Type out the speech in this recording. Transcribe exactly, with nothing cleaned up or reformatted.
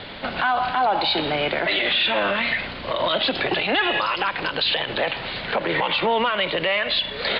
I'll, I'll audition later. Are you shy? Oh, that's a pity. Never mind, I can understand that. Probably wants more money to dance.